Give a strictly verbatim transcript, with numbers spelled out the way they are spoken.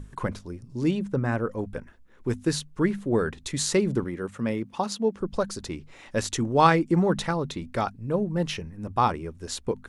Consequently, leave the matter open, with this brief word to save the reader from a possible perplexity as to why immortality got no mention in the body of this book.